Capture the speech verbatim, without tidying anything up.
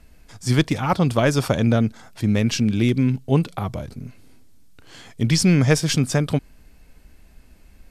Sie wird die Art und Weise verändern, wie Menschen leben und arbeiten. In diesem hessischen Zentrum